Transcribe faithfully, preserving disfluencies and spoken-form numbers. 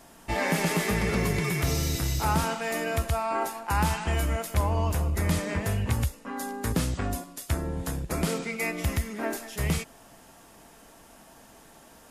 I made a vow I'd never fall again. Looking at you has changed.